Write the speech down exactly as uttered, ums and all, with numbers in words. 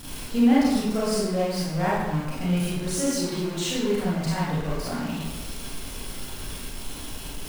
He meant to keep close to the legs of the rat pack, and if he persisted, he would surely come in time to poke on me.